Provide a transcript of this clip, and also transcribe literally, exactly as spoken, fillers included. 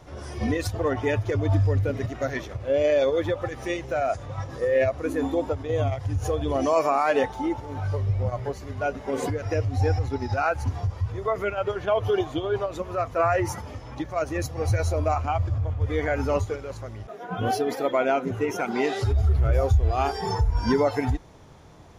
nesse projeto que é muito importante aqui para a região. É, hoje a prefeita é, apresentou também a aquisição de uma nova área aqui, com, com a possibilidade de construir até duzentas unidades, e o governador já autorizou e nós vamos atrás de fazer esse processo andar rápido para poder realizar o sonho das famílias. Nós temos trabalhado intensamente junto com o Israel Solar e eu acredito